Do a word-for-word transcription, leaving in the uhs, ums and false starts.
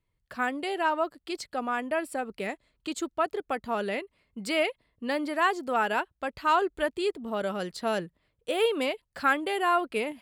खाण्डे रावक किछु कमाण्डरसबकेँ किछु पत्र पठौलनि जे नंजराज द्वारा पठाओल प्रतीत भऽ रहल छल, एहिमे खाण्डे रावकेँ